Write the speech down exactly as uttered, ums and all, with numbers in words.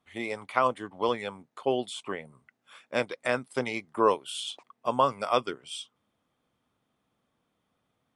he encountered William Coldstream and Anthony Gross, among others.